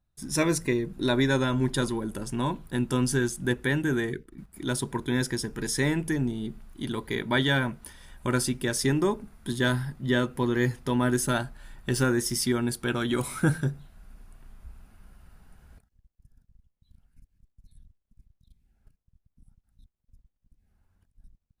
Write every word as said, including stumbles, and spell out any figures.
Sabes que la vida da muchas vueltas, ¿no? Entonces depende de las oportunidades que se presenten y, y lo que vaya ahora sí que haciendo, pues ya, ya podré tomar esa, esa decisión, espero yo.